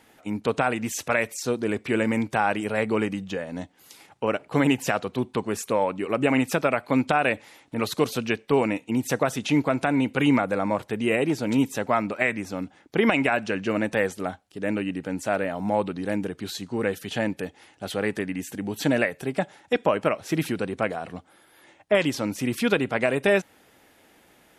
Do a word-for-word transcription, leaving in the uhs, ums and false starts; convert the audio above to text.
in totale disprezzo delle più elementari regole di igiene. Ora, come è iniziato tutto questo odio? Lo abbiamo iniziato a raccontare nello scorso gettone, inizia quasi cinquanta anni prima della morte di Edison, inizia quando Edison prima ingaggia il giovane Tesla, chiedendogli di pensare a un modo di rendere più sicura e efficiente la sua rete di distribuzione elettrica, e poi però si rifiuta di pagarlo. Edison si rifiuta di pagare Tesla